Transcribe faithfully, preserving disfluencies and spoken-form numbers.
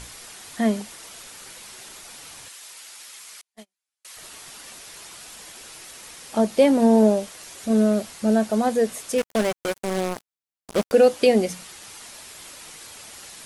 はい。はい。あ、でも、その、まあ、なんかまず土こねて、その、お袋っていうんです